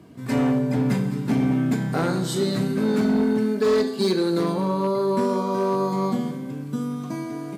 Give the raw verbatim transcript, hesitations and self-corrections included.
安心できるの